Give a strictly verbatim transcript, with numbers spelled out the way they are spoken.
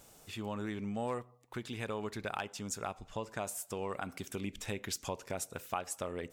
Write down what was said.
If you want to do even more, quickly head over to the iTunes or Apple Podcast Store and give the Leap Takers podcast a five-star rating.